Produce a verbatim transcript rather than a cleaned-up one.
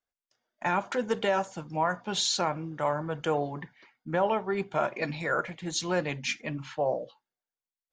After the death of Marpa's son Dharmadod, Milarepa inherited his lineage in full.